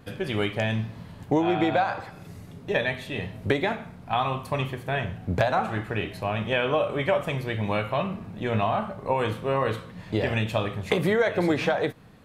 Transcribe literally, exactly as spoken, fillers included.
Busy weekend. Will uh, we be back? Yeah, next year. Bigger? Arnold twenty fifteen. Better? Which will be pretty exciting. Yeah, look, we got things we can work on. You and I always we're always yeah. giving each other constructive. If you reckon we show.